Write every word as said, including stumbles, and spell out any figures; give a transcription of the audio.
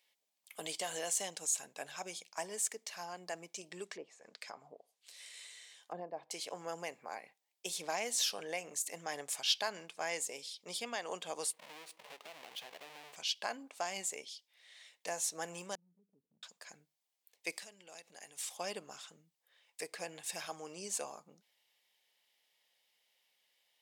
Und ich dachte, das ist ja interessant. Dann habe ich alles getan, damit die glücklich sind, kam hoch. Und dann dachte ich, oh Moment mal, ich weiß schon längst, in meinem Verstand weiß ich, nicht in meinem unterbewussten Programm anscheinend, aber in meinem Verstand weiß ich, dass man niemanden glücklich machen kann. Wir können Leuten eine Freude machen. Wir können für Harmonie sorgen.